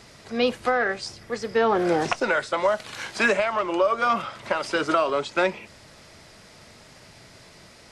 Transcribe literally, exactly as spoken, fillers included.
Me first. Where's the bill in this? It's in there somewhere. See the hammer on the logo? Kind of says it all, don't you think?